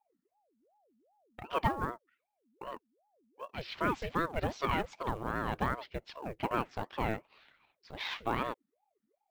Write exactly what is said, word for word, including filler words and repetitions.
Genau. Ich weiß nicht, warum wir das so ernst genommen haben, aber ich bin so, genau, so, okay. So schwer.